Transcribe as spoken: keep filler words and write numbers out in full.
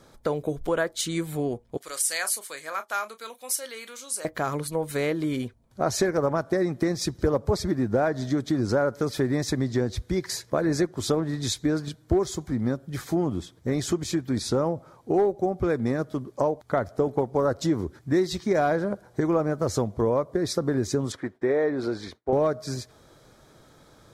tão corporativo. O processo foi relatado pelo conselheiro José Carlos Novelli. Acerca da matéria, entende-se pela possibilidade de utilizar a transferência mediante Pix para execução de despesas por suprimento de fundos, em substituição ou complemento ao cartão corporativo, desde que haja regulamentação própria, estabelecendo os critérios, as hipóteses.